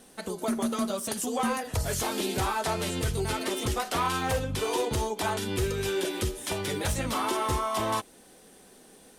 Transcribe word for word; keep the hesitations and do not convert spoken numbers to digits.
Tu cuerpo todo sensual, esa mirada me despierta una atracción fatal, provocante, que me hace mal.